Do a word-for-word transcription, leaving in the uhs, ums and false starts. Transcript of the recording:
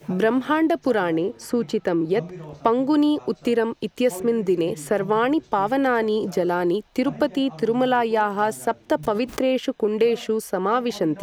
ब्रह्माण्डपुराणे सूचितं यत् पङ्गुनी उत्तिरम् इत्यस्मिन् दिने सर्वाणि पावनानि जलानि तिरुपति तिरुमलायाः सप्त पवित्रेषु कुण्डेषु समाविशन्ति।